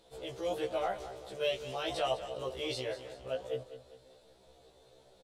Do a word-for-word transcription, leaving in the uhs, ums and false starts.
improve the car to make my job a lot easier. But it,